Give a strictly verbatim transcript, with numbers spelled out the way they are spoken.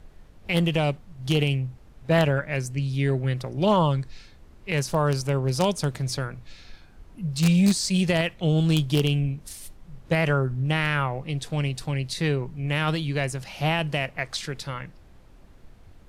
ended up getting better as the year went along as far as their results are concerned. Do you see that only getting better now in twenty twenty-two, now that you guys have had that extra time?